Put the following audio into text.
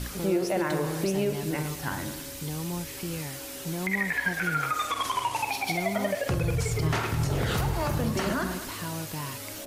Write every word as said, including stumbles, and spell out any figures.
you, and I will see you next time. No more fear, no more heaviness, no more feeling stuck. What happened, huh? My power back.